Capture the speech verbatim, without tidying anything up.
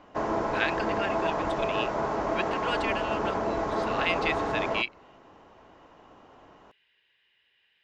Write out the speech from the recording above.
bank అధికారి కల్పించుకొని withdraw చేయడంలో నాకు సహాయం చేసేసరికి